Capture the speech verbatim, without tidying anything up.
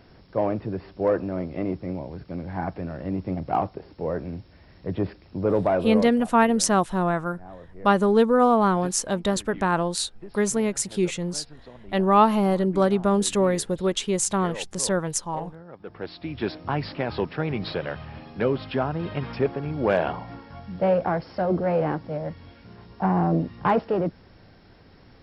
go into the sport knowing anything what was going to happen or anything about the sport, and it just little by little. He indemnified himself, however, by the liberal allowance of desperate battles, grisly executions, and raw head and bloody bone stories with which he astonished the servants' hall. Owner of the prestigious Ice Castle Training Center knows Johnny and Tiffany well. They are so great out there. Um, I skated